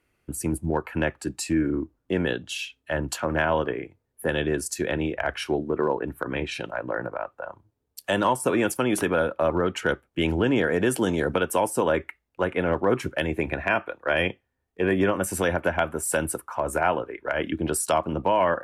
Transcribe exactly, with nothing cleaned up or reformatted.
It seems more connected to image and tonality than it is to any actual literal information I learn about them. And also, you know, it's funny you say about a road trip being linear. It is linear, but it's also like, like in a road trip, anything can happen, right? It, you don't necessarily have to have the sense of causality, right? You can just stop in the bar